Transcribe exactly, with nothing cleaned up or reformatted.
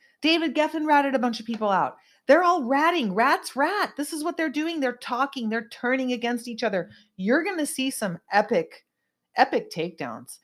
David Geffen ratted a bunch of people out. They're all ratting. Rats rat. This is what they're doing. They're talking. They're turning against each other. You're going to see some epic, epic takedowns.